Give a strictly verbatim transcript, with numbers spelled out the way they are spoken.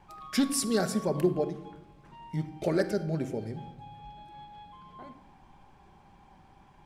treats me as if I'm nobody. You collected money from him?